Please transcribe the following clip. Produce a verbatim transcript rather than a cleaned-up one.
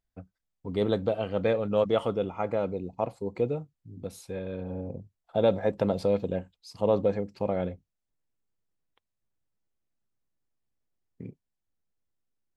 وجايب لك بقى غباء ان هو بياخد الحاجه بالحرف وكده، بس آه، قلب حته مأساوية في الاخر، بس خلاص بقى سيبك تتفرج عليه.